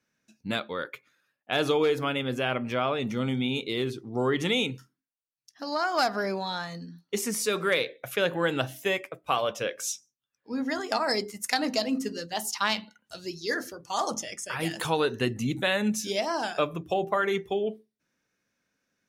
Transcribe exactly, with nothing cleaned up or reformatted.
Network. As always, my name is Adam Jolly, and joining me is Rory Janine. Hello, everyone. This is so great. I feel like we're in the thick of politics. We really are. It's kind of getting to the best time of the year for politics, I guess. I call it the deep end yeah. of the poll party pool.